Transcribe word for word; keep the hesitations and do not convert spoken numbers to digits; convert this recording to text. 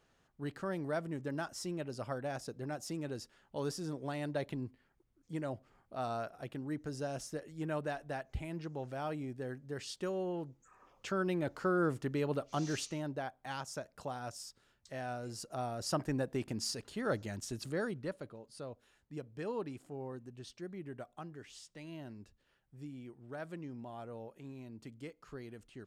recurring revenue, they're not seeing it as a hard asset. They're not seeing it as, oh, this isn't land I can, you know, uh, I can repossess. That, you know, that that tangible value. They're they're still turning a curve to be able to understand that asset class as uh, something that they can secure against. It's very difficult. So the ability for the distributor to understand the revenue model and to get creative, to your